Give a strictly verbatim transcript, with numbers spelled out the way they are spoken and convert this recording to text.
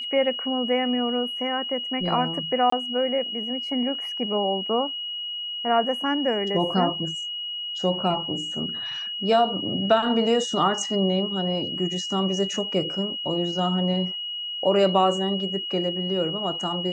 Hiçbir yere kımıldayamıyoruz. Seyahat etmek Ya artık biraz böyle bizim için lüks gibi oldu. Herhalde sen de çok öylesin. haklısın. Çok haklısın. Ya ben biliyorsun Artvinliyim. Hani Gürcistan bize çok yakın. O yüzden hani oraya bazen gidip gelebiliyorum ama tam bir